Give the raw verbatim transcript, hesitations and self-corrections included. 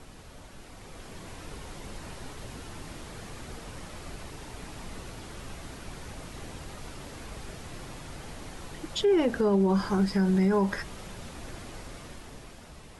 这个我好像没有看。